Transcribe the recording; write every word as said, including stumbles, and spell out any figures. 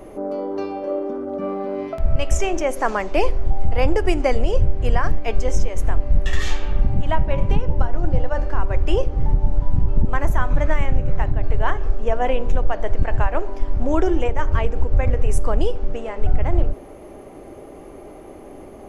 Next ఏం చేస్తామంటే రెండు బిందెల్ని ఇలా అడ్జస్ట్ చేస్తాం. ఇలా పెడితే బరువు నిలవదు కాబట్టి మన సాంప్రదాయానికి తగ్గట్టుగా ఎవరి ఇంట్లో పద్ధతి ప్రకారం మూడు లేదా ఐదు గుప్పెళ్ళు తీసుకొని బియ్యాన్ని ఇక్కడ నింపు